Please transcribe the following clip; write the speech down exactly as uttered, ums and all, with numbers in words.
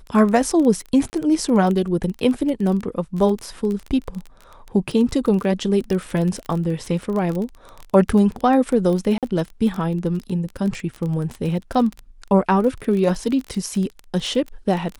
Our vessel was instantly surrounded with an infinite number of boats full of people, who came to congratulate their friends on their safe arrival, or to inquire for those they had left behind them in the country from whence they had come, or out of curiosity to see a ship that had